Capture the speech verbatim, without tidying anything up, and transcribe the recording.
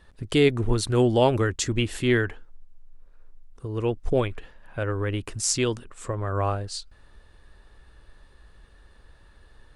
The gig was no longer to be feared. The little point had already concealed it from our eyes.